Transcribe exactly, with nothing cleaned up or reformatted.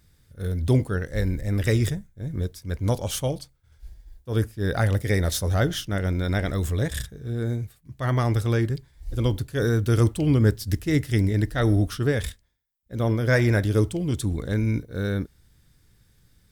uh, donker en, en regen, hè, met, met nat asfalt. Dat ik uh, eigenlijk reed naar het stadhuis, naar een, naar een overleg, uh, een paar maanden geleden. En dan op de, de rotonde met de Keerkring in de Kouwehoekseweg. En dan rij je naar die rotonde toe. En uh,